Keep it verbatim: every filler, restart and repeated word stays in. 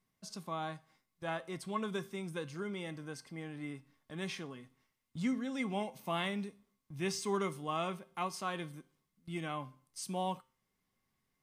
testify that it's one of the things that drew me into this community initially. You really won't find this sort of love outside of, you know, small